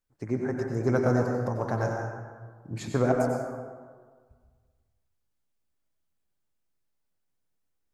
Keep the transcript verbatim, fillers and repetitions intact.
تجيب حته نجيله تانيه تحطها مكانها، مش هتبقى أحسن؟